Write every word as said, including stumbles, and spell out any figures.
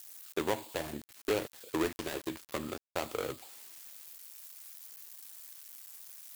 The rock band Dirt originated from the suburb.